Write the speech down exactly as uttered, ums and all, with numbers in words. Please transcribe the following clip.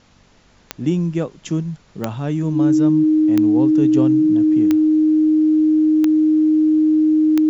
Ling Geok Chun, Rahayu Mahzam and Walter John Napier.